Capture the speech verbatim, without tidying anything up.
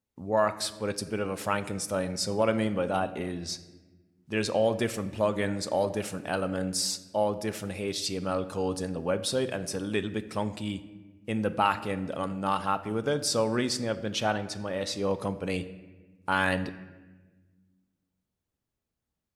works, but it's a bit of a Frankenstein. So what I mean by that is there's all different plugins, all different elements, all different H T M L codes in the website, and it's a little bit clunky in the back end, and I'm not happy with it. So recently I've been chatting to my S E O company, and